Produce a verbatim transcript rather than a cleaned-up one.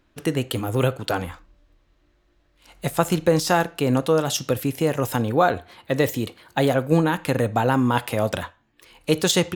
de quemadura cutánea. Es fácil pensar que no todas las superficies rozan igual, es decir, hay algunas que resbalan más que otras. Esto se explica